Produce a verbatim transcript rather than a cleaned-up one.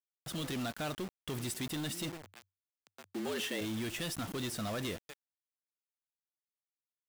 Смотрим на карту, то в действительности большая ее часть находится на воде.